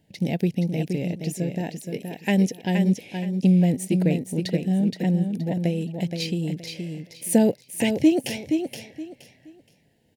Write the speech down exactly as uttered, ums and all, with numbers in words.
in everything they everything did. They so, did. That, so that, and I'm, I'm immensely grateful, immensely to, them to them and what they, what they achieved. achieved. So, so I think, I think, I think